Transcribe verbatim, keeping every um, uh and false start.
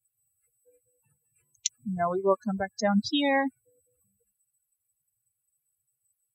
Now we will come back down here.